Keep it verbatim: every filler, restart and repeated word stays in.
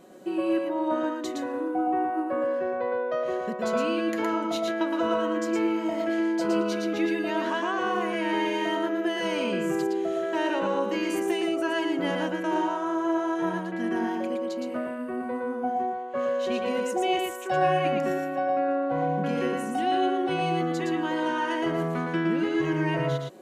Born to the teen coach, a volunteer, teaching junior high. I am amazed at all these things I never thought that I could do. She gives me strength, gives new meaning to my life, new direction.